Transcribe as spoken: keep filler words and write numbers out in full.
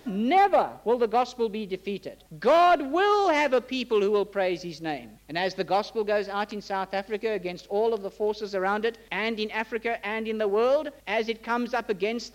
Never will the gospel be defeated. God will have a people who will praise his name. And as the gospel goes out in South Africa against all of the forces around it, and in Africa and in the world, as it comes up against